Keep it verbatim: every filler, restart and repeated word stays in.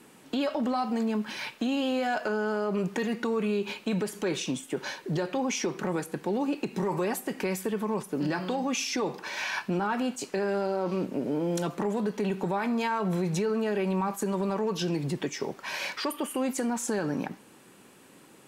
і обладнанням, і е, території, і безпечністю для того, щоб провести пологи і провести кесарів розтин. Mm-hmm. Для того, щоб навіть е, проводити лікування, відділення реанімації новонароджених діточок. Що стосується населення.